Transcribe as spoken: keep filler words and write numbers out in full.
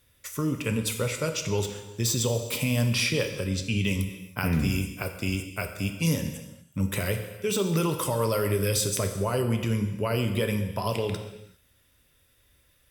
fruit and its fresh vegetables. This is all canned shit that he's eating at mm. the at the at the inn. Okay, there's a little corollary to this. It's like, why are we doing? Why are you getting bottled